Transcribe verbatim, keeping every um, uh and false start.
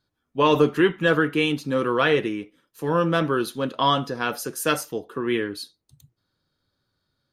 While the group never gained notoriety, former members went on to have successful careers.